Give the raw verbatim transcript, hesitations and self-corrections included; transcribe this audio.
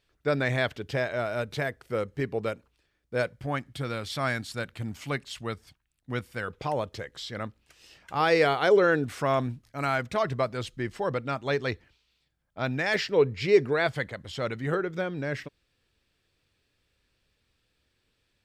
then they have to ta- uh, attack the people that that point to the science that conflicts with with their politics. You know, I uh, I learned from, and I've talked about this before, but not lately, a National Geographic episode. Have you heard of them? National.